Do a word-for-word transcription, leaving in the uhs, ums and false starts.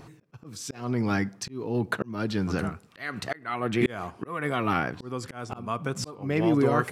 of sounding like two old curmudgeons okay. that are damn technology yeah. ruining our lives. We're those guys on the Muppets? Um, maybe Waldorf. we are